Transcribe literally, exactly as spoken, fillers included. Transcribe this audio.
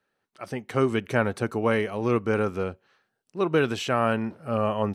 I think COVID kind of took away a little bit of the, a little bit of the shine uh, on